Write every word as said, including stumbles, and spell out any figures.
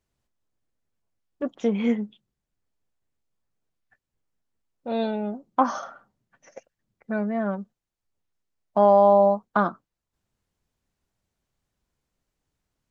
그치? 음, 아, 그러면, 어, 아,